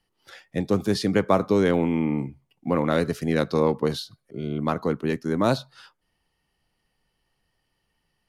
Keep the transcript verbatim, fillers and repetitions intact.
Entonces siempre parto de un... Bueno, una vez definida todo, pues, el marco del proyecto y demás,